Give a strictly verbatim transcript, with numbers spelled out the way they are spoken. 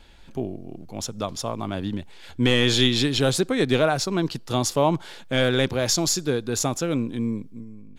Pas au concept d'âme sœur dans ma vie, mais, mais j'ai, j'ai, je ne sais pas, il y a des relations même qui te transforment. Euh, l'impression aussi de, de sentir une, une,